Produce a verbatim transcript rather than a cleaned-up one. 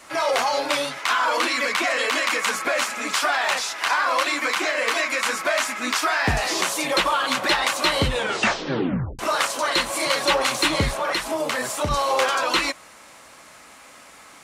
No, homie, I don't even get it. Niggas is basically trash. I don't even get it. Niggas is basically trash. You see the body bags laying. Blood, sweat, and tears. All these years, but it's moving slow. I don't even